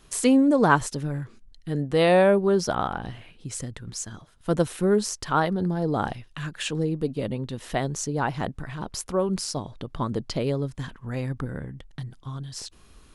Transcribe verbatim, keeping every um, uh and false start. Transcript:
seen the last of her. And there was I, he said to himself, for the first time in my life, actually beginning to fancy I had perhaps thrown salt upon the tail of that rare bird, an honest